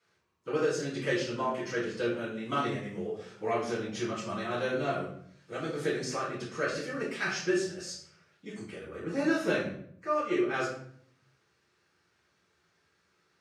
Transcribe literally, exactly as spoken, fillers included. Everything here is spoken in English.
So whether it's an indication that market traders don't earn any money anymore, or I was earning too much money, I don't know. But I remember feeling slightly depressed. If you're in a cash business, you can get away with anything, can't you? As